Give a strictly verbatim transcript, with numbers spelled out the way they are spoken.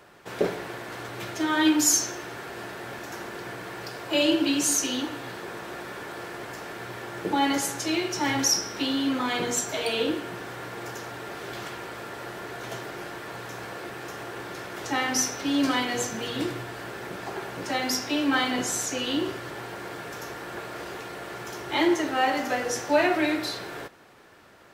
times A B C minus two times B minus A times P minus B times P minus C and divided by the square root